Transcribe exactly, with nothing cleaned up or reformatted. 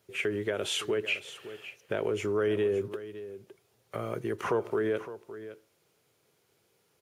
Make sure you got a switch that was rated uh, the appropriate